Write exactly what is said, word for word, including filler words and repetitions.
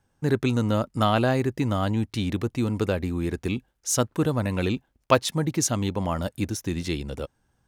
നിരപ്പിൽ നിന്ന് നാലായിരത്തി നാന്നൂറ്റി ഇരുപത്തിയൊമ്പത് അടി ഉയരത്തിൽ സത്പുര വനങ്ങളിൽ പച്മടിക്ക് സമീപമാണ് ഇത് സ്ഥിതി ചെയ്യുന്നത്.